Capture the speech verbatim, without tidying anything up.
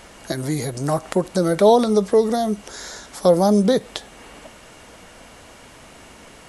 And we had not put them at all in the program for one bit.